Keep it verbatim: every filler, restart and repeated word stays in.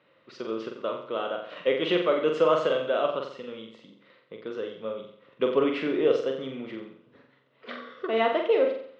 Způsobem se to tam vkládá. Jakože fakt docela sranda a fascinující. Jako zajímavý. Doporučuji i ostatním mužům. A já taky